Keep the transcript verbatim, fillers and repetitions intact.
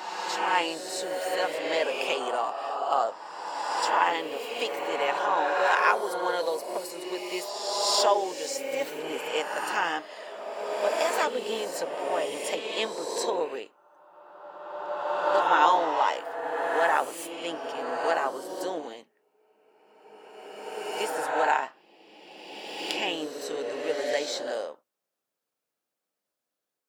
trying to self-medicate or uh, trying to fix it at home. Well, I was one of those persons with this shoulder stiffness at the time. But as I began to pray and take inventory of my own life, what I was thinking, what I was doing, this is what I came to the realization of.